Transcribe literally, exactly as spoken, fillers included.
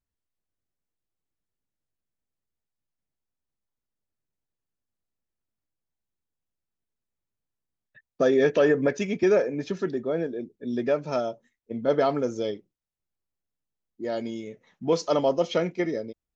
طيب طيب، ما تيجي كده نشوف الاجوان اللي اللي جابها امبابي عامله ازاي. يعني بص، انا ما اقدرش انكر يعني